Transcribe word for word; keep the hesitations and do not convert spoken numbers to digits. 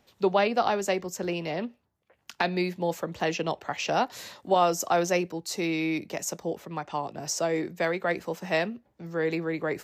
the way that I was able to lean in and move more from pleasure, not pressure, was I was able to get support from my partner. So very grateful for him. Really, really grateful